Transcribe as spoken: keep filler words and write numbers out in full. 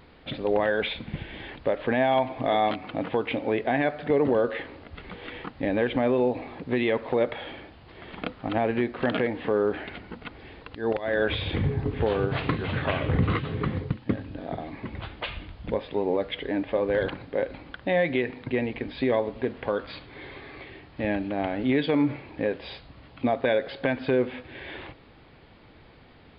to the wires. But for now, um, unfortunately, I have to go to work. And there's my little video clip on how to do crimping for your wires for your car. And um, plus a little extra info there. But yeah, again, again, you can see all the good parts. And uh, use them. It's not that expensive.